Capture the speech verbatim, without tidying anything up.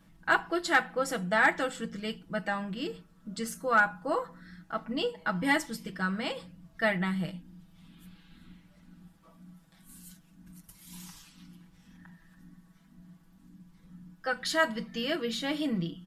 अब कुछ आपको शब्दार्थ और श्रुतलेख बताऊंगी जिसको आपको अपनी अभ्यास पुस्तिका में करना है। कक्षा द्वितीय, विषय हिंदी।